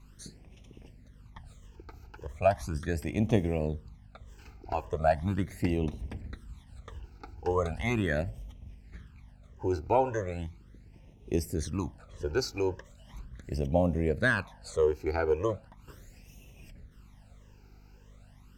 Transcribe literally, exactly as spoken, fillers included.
The flux is just the integral of the magnetic field over an area whose boundary is this loop. So this loop is a boundary of that. So if you have a loop